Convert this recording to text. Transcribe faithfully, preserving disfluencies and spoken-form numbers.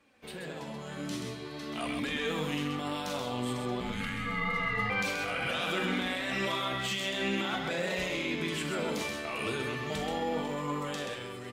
A million miles away, another man watching my babies grow a little more.